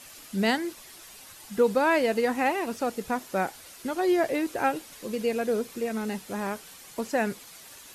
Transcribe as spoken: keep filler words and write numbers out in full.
Men då började jag här och sa till pappa, nu röjer jag ut allt och vi delade upp Lena och Anette var här. Och sen